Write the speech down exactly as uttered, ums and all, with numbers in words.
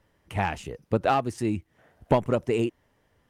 cash it. But obviously, bump it up to eight